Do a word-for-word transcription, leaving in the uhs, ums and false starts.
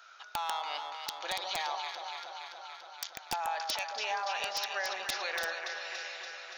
Um, but anyhow, uh, check me out on Instagram and Twitter.